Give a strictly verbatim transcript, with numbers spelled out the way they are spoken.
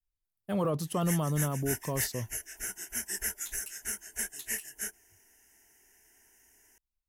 E nwere ọtụtụ anụmanụ na-agba oke ọsọ.